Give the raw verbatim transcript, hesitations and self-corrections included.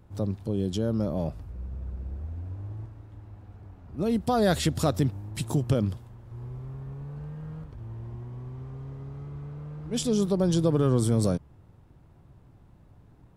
Tam pojedziemy, o. No i pan jak się pcha tym pick-upem. Myślę, że to będzie dobre rozwiązanie.